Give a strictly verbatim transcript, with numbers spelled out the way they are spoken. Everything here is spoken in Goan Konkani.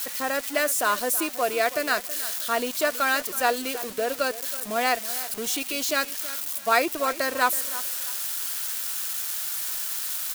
वाठारांतल्या साहसी पर्यटनांत हालींच्या काळांत जाल्ली उदरगत म्हळ्यार ऋषिकेशांत व्हायट वॉटर राफ्ट